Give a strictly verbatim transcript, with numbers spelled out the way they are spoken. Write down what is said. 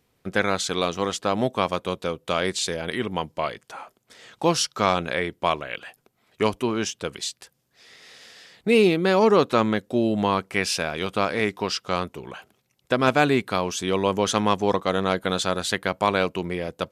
Terassilla on suorastaan mukava toteuttaa itseään ilman paitaa. Koskaan ei palele. Johtuu ystävistä. Niin, me odotamme kuumaa kesää, jota ei koskaan tule. Tämä välikausi, jolloin voi saman vuorokauden aikana saada sekä paleltumia että